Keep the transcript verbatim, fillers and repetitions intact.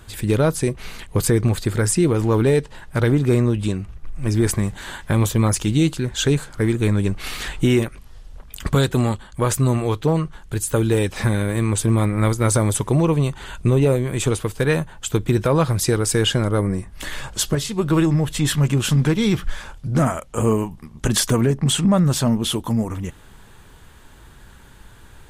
Федерации, вот Совет муфтиев России возглавляет Равиль Гайнуддин, известный мусульманский деятель, шейх Равиль Гайнуддин. И поэтому в основном вот он представляет мусульман на, на самом высоком уровне, но я еще раз повторяю, что перед Аллахом все совершенно равны. Спасибо, говорил муфти Исмагил Шангареев. Да, представляет мусульман на самом высоком уровне.